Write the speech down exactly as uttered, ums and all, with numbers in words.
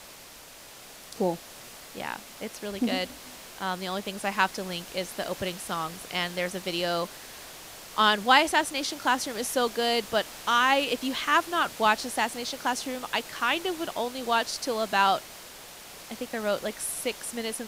Cool. Yeah, it's really good. Um, the only things I have to link is the opening songs, and there's a video on why Assassination Classroom is so good. But I, if you have not watched Assassination Classroom, I kind of would only watch till about, I think I wrote like six minutes